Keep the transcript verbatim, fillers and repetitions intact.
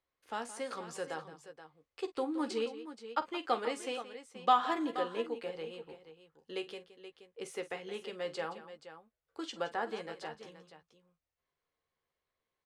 فاس سے غمزدہ ہوں کہ تم مجھے اپنے کمرے سے باہر نکلنے کو کہہ رہے ہو، لیکن اس سے پہلے کہ میں جاؤں کچھ بتا دینا چاہتی ہوں۔